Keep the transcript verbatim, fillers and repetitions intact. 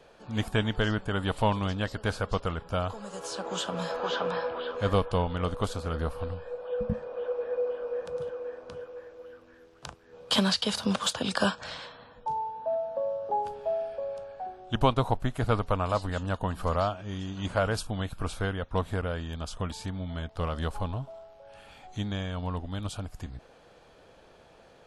Νυχτερινή περίοδο ραδιοφώνου εννιά και τέσσερα πρώτα λεπτά. Ακόμη δεν τις ακούσαμε. ακούσαμε. Εδώ το μελωδικό σας ραδιόφωνο. Και να σκέφτομαι πως τελικά... Λοιπόν, το έχω πει και θα το επαναλάβω για μια ακόμη φορά. Οι, οι χαρές που μου έχει προσφέρει απλόχερα η ενασχόλησή μου με το ραδιόφωνο είναι ομολογουμένως ανεκτήμητη.